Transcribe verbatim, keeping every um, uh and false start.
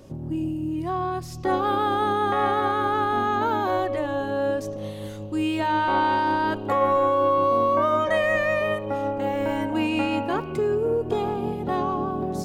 We are stardust, we are golden, and we got to get